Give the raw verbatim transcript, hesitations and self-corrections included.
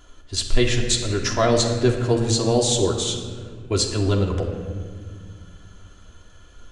His patience under trials and difficulties of all sorts was illimitable.